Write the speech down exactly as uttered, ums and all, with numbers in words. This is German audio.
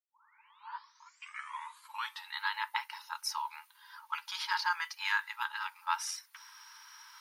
Freundin in eine Ecke verzogen und kicherte mit ihr über irgendwas.